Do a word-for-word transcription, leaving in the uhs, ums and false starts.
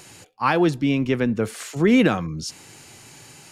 I was being given the freedoms